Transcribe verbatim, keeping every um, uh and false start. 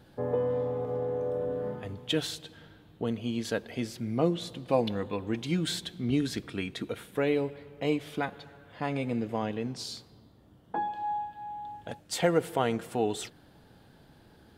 And just when he's at his most vulnerable, reduced musically to a frail A-flat hanging in the violins, a terrifying force